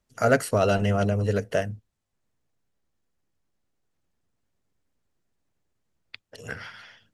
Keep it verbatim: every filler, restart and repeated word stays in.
अलग स्वाद आने वाला है मुझे लगता है।